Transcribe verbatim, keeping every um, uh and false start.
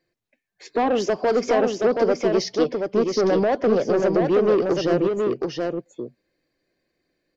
Сторож заходився розплутувати віжки, міцно намотані на задубілій уже руці.